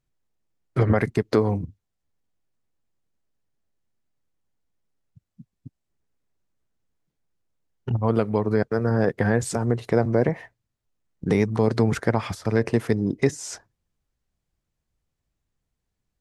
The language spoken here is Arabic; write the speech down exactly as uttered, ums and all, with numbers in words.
لما ركبتهم. هقول لك برضه، يعني انا يعني لسه عامل كده امبارح. لقيت برضه مشكله حصلت لي في الاس.